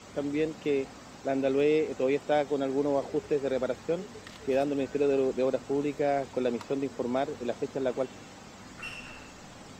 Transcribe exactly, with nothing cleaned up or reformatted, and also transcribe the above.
también que la Andalue todavía está con algunos ajustes de reparación, quedando el Ministerio de, de Obras Públicas con la misión de informar en la fecha en la cual